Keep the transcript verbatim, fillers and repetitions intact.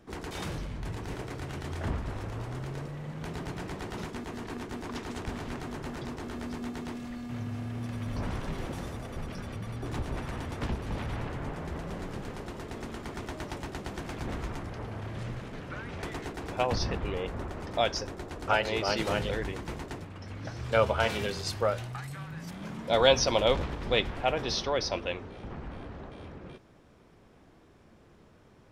Hell's hitting me. Oh, it's behind you, behind you, behind you. No, behind you, there's a sprut. I ran someone over. Wait, how did I destroy something?